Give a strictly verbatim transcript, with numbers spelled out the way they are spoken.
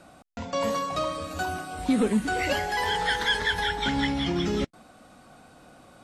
有人。